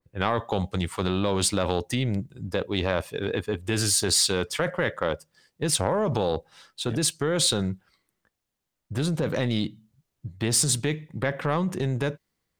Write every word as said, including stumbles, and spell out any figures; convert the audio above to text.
in our company for the lowest level team that we have, if, if this is his uh, track record, it's horrible. So yeah. this person doesn't have any business big background in that